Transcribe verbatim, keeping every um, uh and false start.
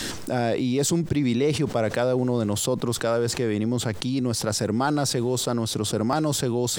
uh, y es un privilegio para cada uno de nosotros cada vez que venimos aquí. Nuestras hermanas se gozan, nuestros hermanos se gozan.